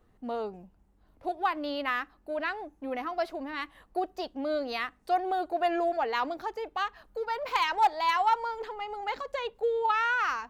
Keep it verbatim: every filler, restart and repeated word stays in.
มึงทุกวันนี้นะกูนั่งอยู่ในห้องประชุมใช่ไหมกูจิกมืออย่างเงี้ยจนมือกูเป็นรูหมดแล้วมึงเข้าใจปะกูเป็นแผลหมดแล้วว่ามึงทำไมมึงไม่เข้าใจกูอ่ะ